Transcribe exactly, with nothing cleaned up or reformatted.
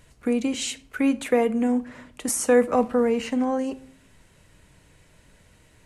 British pre-dreadnought to serve operationally